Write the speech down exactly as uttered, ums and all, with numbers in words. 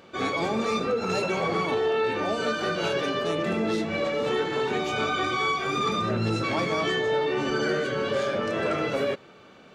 The only, I don't know, the only thing I can think is originally the White House